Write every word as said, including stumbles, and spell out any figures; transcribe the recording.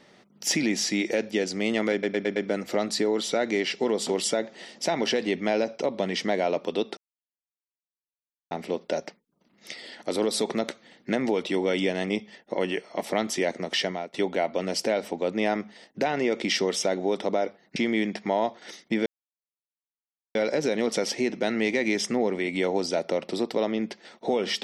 Tbiliszi egyezmény, amelyben Franciaország és Oroszország számos egyéb mellett abban is megállapodott, hogy flottát. Az oroszoknak nem volt joga ilyeneni, hogy a franciáknak sem állt jogában ezt elfogadni, ám Dánia kisország volt, habár kiműnt ma, mivel ezernyolcszázhétben még egész Norvégia hozzátartozott, valamint Holstein